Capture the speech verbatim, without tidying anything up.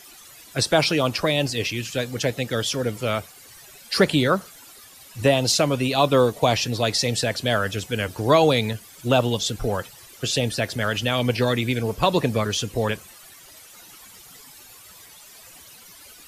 especially on trans issues, which I, which I think are sort of uh, trickier than some of the other questions like same-sex marriage. There's been a growing level of support for same-sex marriage. Now a majority of even Republican voters support it.